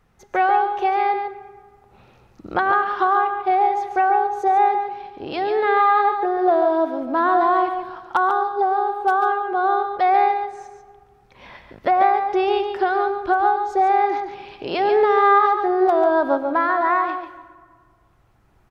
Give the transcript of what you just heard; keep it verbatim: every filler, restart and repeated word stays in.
It's broken, my heart is frozen. You're not the love of my life. All of our moments, they're decomposing. You're not the love of my life.